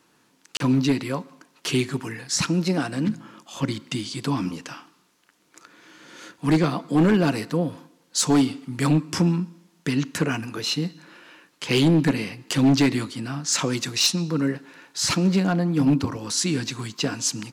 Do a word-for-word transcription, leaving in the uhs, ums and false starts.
경제력, 계급을 상징하는 허리띠이기도 합니다. 우리가 오늘날에도 소위 명품 벨트라는 것이 개인들의 경제력이나 사회적 신분을 상징하는 용도로 쓰여지고 있지 않습니까?